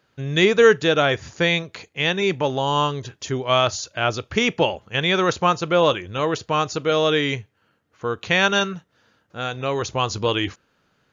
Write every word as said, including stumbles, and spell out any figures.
Neither did I think any belonged to us as a people. Any of the responsibility. No responsibility for canon, uh, no responsibility